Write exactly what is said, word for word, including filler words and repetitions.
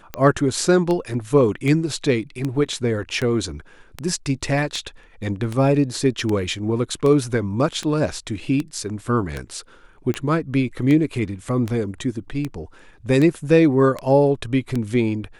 are to assemble and vote in the state in which they are chosen. This detached and divided situation will expose them much less to heats and ferments, which might be communicated from them to the people, than if they were all to be convened